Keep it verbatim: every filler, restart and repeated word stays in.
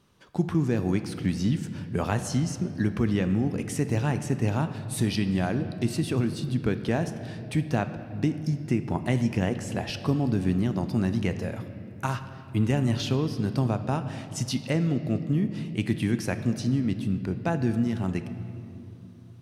Couple ouvert ou exclusif, le racisme, le polyamour, et cetera, et cetera. C'est génial et c'est sur le site du podcast. Tu tapes bit.ly slash comment devenir dans ton navigateur. Ah, une dernière chose, ne t'en va pas. Si tu aimes mon contenu et que tu veux que ça continue mais tu ne peux pas devenir un des...